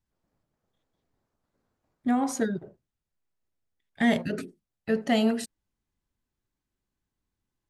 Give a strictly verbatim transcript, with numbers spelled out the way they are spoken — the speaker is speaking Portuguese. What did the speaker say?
Nossa, é, eu, eu tenho.